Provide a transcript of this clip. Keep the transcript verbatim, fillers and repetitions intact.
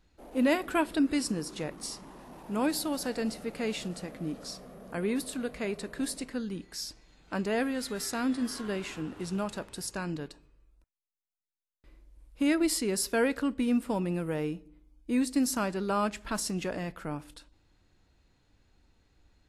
In aircraft and business jets, noise source identification techniques are used to locate acoustical leaks and areas where sound insulation is not up to standard. Here we see a spherical beamforming array used inside a large passenger aircraft.